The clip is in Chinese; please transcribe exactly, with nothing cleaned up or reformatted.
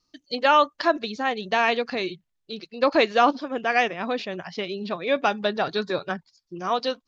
你知道看比赛，你大概就可以，你你都可以知道他们大概等一下会选哪些英雄，因为版本角就只有那几只，然后就